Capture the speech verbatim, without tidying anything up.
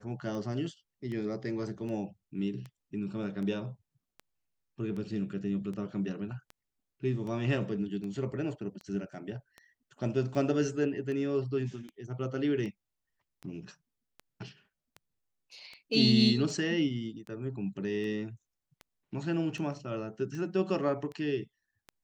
como cada dos años y yo la tengo hace como mil y nunca me la he cambiado, porque pues sí, nunca he tenido plata para cambiármela. Y mi papá me dijeron, pues no, yo no se lo ponemos, pero pues usted se la cambia. ¿Cuántas, cuántas veces ten- he tenido doscientos esa plata libre? Nunca. Y no Y sé, y, y también me compré, no sé, no mucho más, la verdad. Te, te- tengo que ahorrar porque